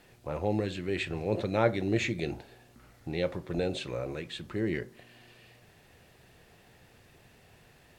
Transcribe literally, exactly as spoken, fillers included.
My home reservation in Wampanoag, Michigan, in the Upper Peninsula on Lake Superior.